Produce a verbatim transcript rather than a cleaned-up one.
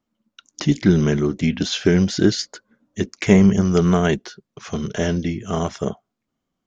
Titelmelodie des Films ist "It Came in the Night" von Andy Arthur.